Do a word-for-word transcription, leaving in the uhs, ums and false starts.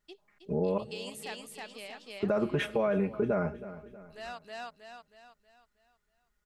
Oh, ninguém sabe o que é. Cuidado com o spoiler, hein? Cuidado. Não, não, não, não, não.